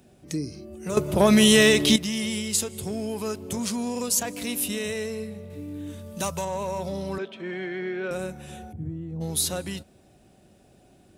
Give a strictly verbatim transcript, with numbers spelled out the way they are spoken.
Le premier qui dit se trouve toujours sacrifié. D'abord on le tue, puis on s'habitue.